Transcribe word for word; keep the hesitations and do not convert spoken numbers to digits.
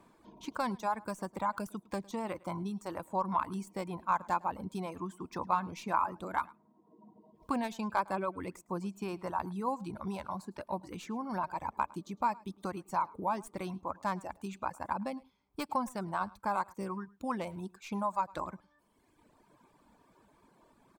și că încearcă să treacă sub tăcere tendințele formaliste din arta Valentinei Rusu Ciobanu și a altora. Până și în catalogul expoziției de la Liov din o mie nouă sute optzeci și unu, la care a participat pictorița cu alți trei importanți artiști basarabeni, e consemnat caracterul polemic și novator